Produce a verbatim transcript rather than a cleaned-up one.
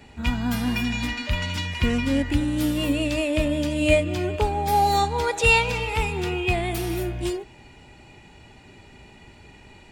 河边不见人影。